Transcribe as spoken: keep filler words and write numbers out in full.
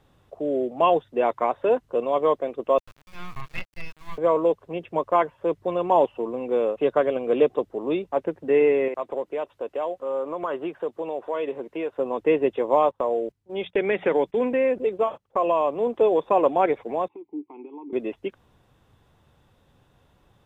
cu mouse de acasă, că nu aveau pentru toate. Nu aveau loc nici măcar să pună mouse-ul lângă, fiecare lângă laptopul lui, atât de apropiat stăteau. Nu mai zic să pună o foaie de hârtie să noteze ceva sau niște mese rotunde, exact ca la nuntă, o sală mare frumoasă cu candelabri de sticlă.